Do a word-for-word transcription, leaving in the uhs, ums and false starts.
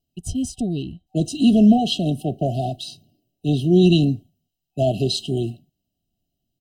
It's history. What's even more shameful, perhaps, is reading that history